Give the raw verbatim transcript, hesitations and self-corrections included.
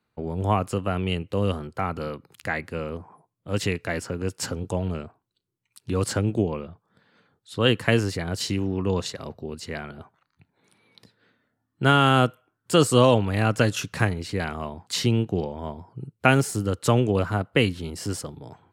文化这方面都有很大的改革，而且改革成功了，有成果了，所以开始想要欺负弱小的国家了。那这时候我们要再去看一下哦，清国哦，当时的中国它的背景是什么？